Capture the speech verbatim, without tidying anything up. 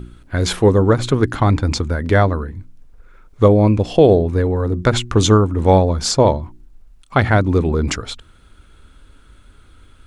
As for the rest of the contents of that gallery, though on the whole they were the best preserved of all I saw, I had little interest.